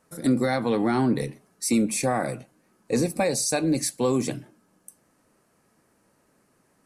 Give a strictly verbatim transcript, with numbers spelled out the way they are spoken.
and gravel around it seemed charred, as if by a sudden explosion.